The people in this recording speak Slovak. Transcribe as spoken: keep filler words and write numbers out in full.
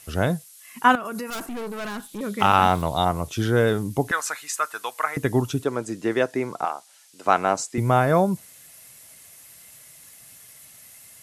že? Áno, od deviateho do dvanásteho Áno, áno. Čiže pokiaľ sa chystáte do Prahy, tak určite medzi deviatym a dvanástym májom.